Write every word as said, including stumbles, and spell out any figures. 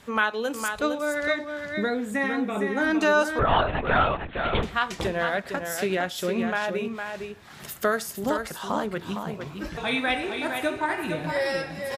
Madeline Stewart, Roseanne, Bobby Landos. We're all gonna go and have dinner at Katsuya, showing Maddie the first look at Hollywood Evening. Are you ready? Are you Let's ready? go party. Let's go party.